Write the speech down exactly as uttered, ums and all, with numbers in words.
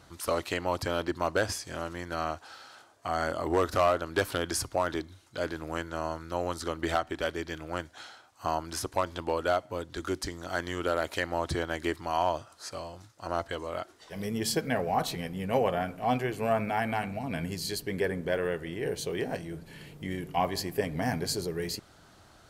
So I came out and I did my best. You know what I mean? Uh, I, I worked hard. I'm definitely disappointed that I didn't win. Um, no one's going to be happy that they didn't win. I'm disappointed about that, but the good thing, I knew that I came out here and I gave my all. So I'm happy about that. I mean, you're sitting there watching it, and you know what? Andre's run nine nine one, and he's just been getting better every year. So, yeah, you, you obviously think, man, this is a race.